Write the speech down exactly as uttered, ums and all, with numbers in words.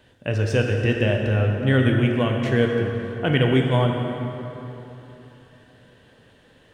As I said, they did that uh, nearly week-long trip. I mean, a week-long